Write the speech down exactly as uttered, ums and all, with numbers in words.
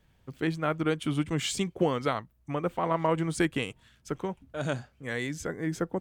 Não fez nada durante os últimos cinco anos. Ah, manda falar mal de não sei quem. Sacou? Uhum. E aí isso, isso acontece.